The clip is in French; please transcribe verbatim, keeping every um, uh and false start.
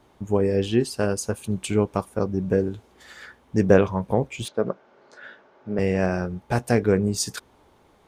voyager, ça, ça finit toujours par faire des belles, des belles rencontres, justement. Mais euh, Patagonie, c'est